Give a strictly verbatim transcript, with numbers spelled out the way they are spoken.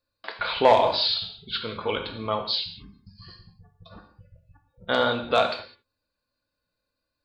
class. I'm just going to call it mouse, and that